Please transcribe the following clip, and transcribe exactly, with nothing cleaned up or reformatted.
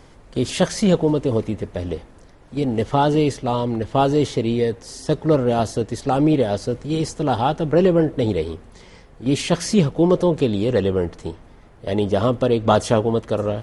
कि शख्सी हुकूमतें होती थी पहले, ये नफाज इस्लाम, नफाज शरीयत, सेकुलर रियासत, इस्लामी रियासत, ये इस्तिलाहात अब रेलेवेंट नहीं रही। ये शख्सी हुकूमतों के लिए रेलेवेंट थी, यानी जहाँ पर एक बादशाह हुकूमत कर रहा है,